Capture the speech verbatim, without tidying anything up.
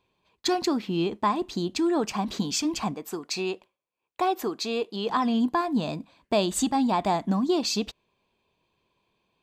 专注于白皮猪肉产品生产的组织。该组织于二零零八年被西班牙的农业食品